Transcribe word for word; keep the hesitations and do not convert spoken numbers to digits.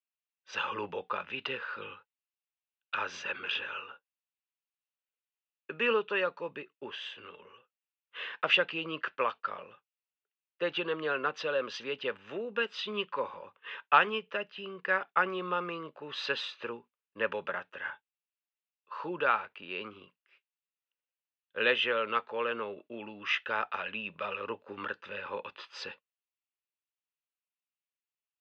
Zhluboka vydechl a zemřel. Bylo to, jako by usnul. Avšak Jeník plakal. Teď neměl na celém světě vůbec nikoho, ani tatínka, ani maminku, sestru nebo bratra. Chudák Jeník. Ležel na kolenou u lůžka a líbal ruku mrtvého otce.